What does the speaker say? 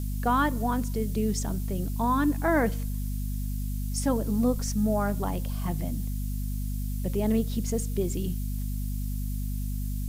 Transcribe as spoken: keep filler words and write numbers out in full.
God wants to do something on earth so it looks more like heaven. But the enemy keeps us busy